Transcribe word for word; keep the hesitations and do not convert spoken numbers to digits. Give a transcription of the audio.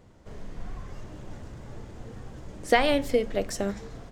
Sei ein Filmplexer.